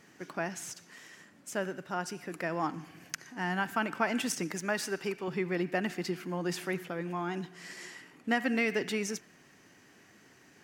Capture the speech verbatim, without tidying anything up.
request so that the party could go on. And I find it quite interesting because most of the people who really benefited from all this free-flowing wine never knew that Jesus